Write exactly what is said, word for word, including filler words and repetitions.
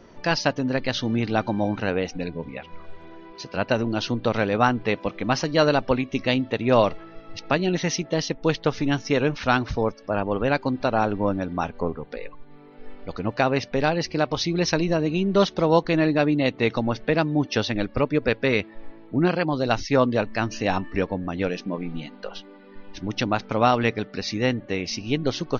Casa tendrá que asumirla como un revés del gobierno. Se trata de un asunto relevante porque más allá de la política interior, España necesita ese puesto financiero en Frankfurt para volver a contar algo en el marco europeo. Lo que no cabe esperar es que la posible salida de Guindos provoque en el gabinete, como esperan muchos en el propio P P, una remodelación de alcance amplio con mayores movimientos. Es mucho más probable que el presidente, siguiendo su costumbre,